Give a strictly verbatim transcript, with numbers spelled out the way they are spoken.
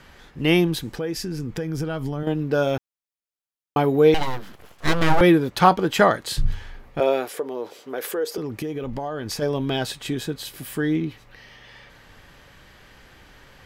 names and places and things that I've learned uh, my way on my way to the top of the charts. Uh, from a, my first little gig at a bar in Salem, Massachusetts for free.